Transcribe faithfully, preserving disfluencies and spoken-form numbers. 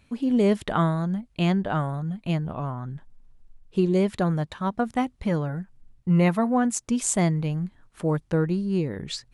He lived on and on and on. He lived on the top of that pillar, never once descending, for thirty years.